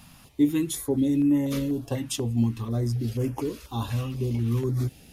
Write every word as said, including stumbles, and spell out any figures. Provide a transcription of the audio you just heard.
Events for many types of motorized vehicles are held on the road.